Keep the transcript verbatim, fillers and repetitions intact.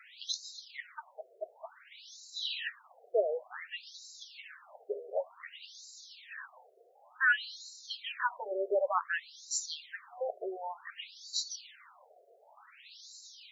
Forget about